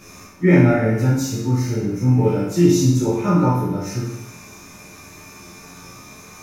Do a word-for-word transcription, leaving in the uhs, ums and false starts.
越南人将其故事与中国的纪信救汉高祖的师傅